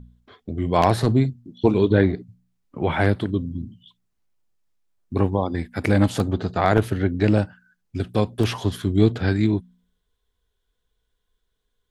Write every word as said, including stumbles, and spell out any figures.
وبيبقى عصبي وخلقه ضيق وحياته بتبوظ. برافو عليك، هتلاقي نفسك بتتعارف الرجالة اللي بتقعد تشخص في بيوتها دي و...